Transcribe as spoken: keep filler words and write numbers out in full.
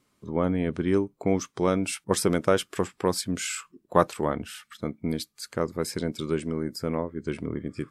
do ano, em abril, com os planos orçamentais para os próximos quatro anos. Portanto, neste caso vai ser entre dois mil e dezanove e dois mil e vinte e